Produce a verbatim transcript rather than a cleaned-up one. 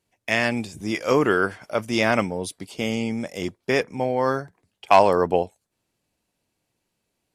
and the odor of the animals became a bit more tolerable.